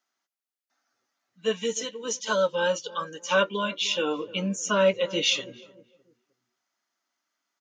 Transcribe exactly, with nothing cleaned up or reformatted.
The visit was televised on the tabloid show Inside Edition.